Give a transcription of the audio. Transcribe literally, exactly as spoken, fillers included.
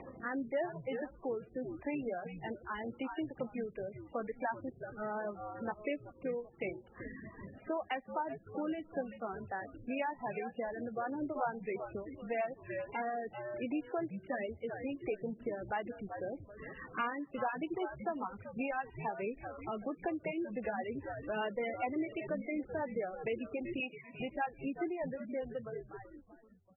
I'm there in the school since three years and I'm teaching the computers for the classes uh, fifth to tenth. So as far as school is concerned, that we are having here in the one-on-one ratio where uh, each one child is being taken care by the teachers. And regarding the extra marks, we are having a good content regarding uh, the analytic contents are there where we can teach which are easily understandable.